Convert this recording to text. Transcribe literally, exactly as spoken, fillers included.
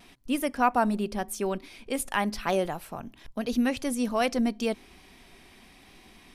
Diese Körpermeditation ist ein Teil davon und ich möchte sie heute mit dir